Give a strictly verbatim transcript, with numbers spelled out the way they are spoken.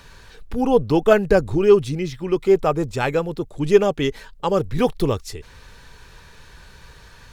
পুরো দোকানটা ঘুরেও জিনিসগুলোকে তাদের জায়গামতো খুঁজে না পেয়ে আমার বিরক্ত লাগছে।